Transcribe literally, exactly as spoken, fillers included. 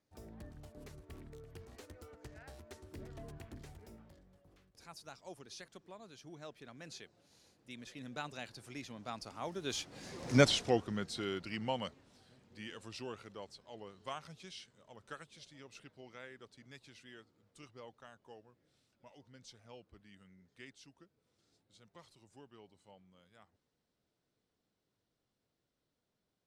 Het gaat vandaag over de sectorplannen. Dus hoe help je nou mensen die misschien hun baan dreigen te verliezen om een baan te houden? Dus... Net gesproken met uh, drie mannen die ervoor zorgen dat alle wagentjes, alle karretjes die hier op Schiphol rijden, dat die netjes weer terug bij elkaar komen. Maar ook mensen helpen die hun gate zoeken. Er zijn prachtige voorbeelden van... Uh, ja,